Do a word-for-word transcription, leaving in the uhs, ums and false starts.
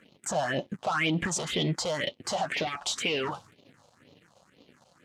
it's a fine position to, to have dropped to.